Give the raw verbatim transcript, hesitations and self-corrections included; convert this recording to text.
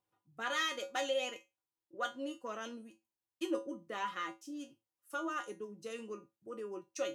barade ɓalere wadni ko ranwi ina udda ha tiiɗi fawa e dow jaygol boɗewol coy.